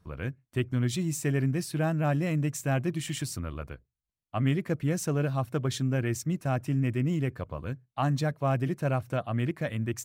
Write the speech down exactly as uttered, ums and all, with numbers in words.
teknoloji hisselerinde süren rally endekslerde düşüşü sınırladı. Amerika piyasaları hafta başında resmi tatil nedeniyle kapalı, ancak vadeli tarafta Amerika endeksleri